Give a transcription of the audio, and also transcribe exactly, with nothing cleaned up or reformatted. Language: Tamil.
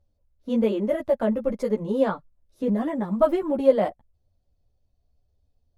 இந்த எந்திரத்தை கண்டுபிடிச்சது நீயா? என்னால நம்பவே முடியல!